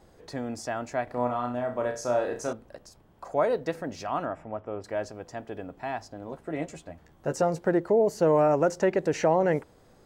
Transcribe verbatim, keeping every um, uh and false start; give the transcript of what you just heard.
tune soundtrack going on there, but it's a, it's a, it's quite a different genre from what those guys have attempted in the past, and it looks pretty interesting. That sounds pretty cool. So uh, let's take it to Sean and